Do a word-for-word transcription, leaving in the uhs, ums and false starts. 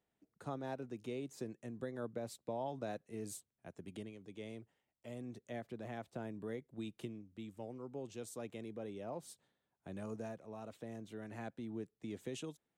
come out of the gates and, and bring our best ball, that is at the beginning of the game and after the halftime break, we can be vulnerable just like anybody else. I know that a lot of fans are unhappy with the officials.